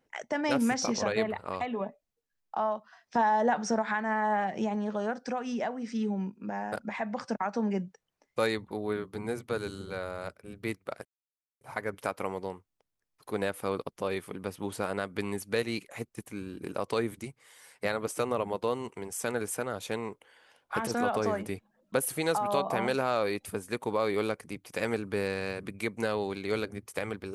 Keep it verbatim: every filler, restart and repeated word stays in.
تمام نفس ماشية بتاعت شغالة قريبة اه. حلوة. اه. فلا بصراحة أنا يعني غيرت رأيي قوي فيهم، ب- بحب اختراعاتهم جدا. طيب وبالنسبة لل... للبيت بقى، الحاجات بتاعت رمضان، الكنافة والقطايف والبسبوسة. أنا بالنسبة لي حتة ال- القطايف دي، يعني أنا بستنى رمضان من السنة للسنة عشان حتة عشان القطايف القطايف. دي. بس في ناس بتقعد اه اه. تعملها يتفزلكوا بقى ويقول لك دي بتتعمل ب... بالجبنة، واللي يقول لك دي بتتعمل